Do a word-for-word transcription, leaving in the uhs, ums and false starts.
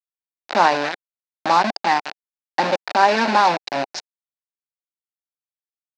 Pryor, Montana, and the Pryor Mountains.